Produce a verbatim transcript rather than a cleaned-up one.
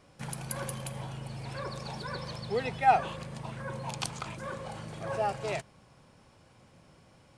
Where'd it go? It's out there.